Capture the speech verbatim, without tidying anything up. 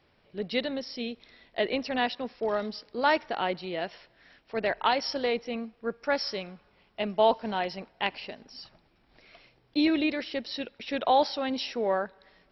legitimacy at international forums like the I G F for their isolating, repressing and balkanizing actions. E U leadership should, should also ensure